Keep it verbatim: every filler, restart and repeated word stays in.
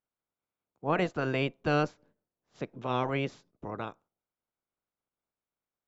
What is the latest Sigvaris product?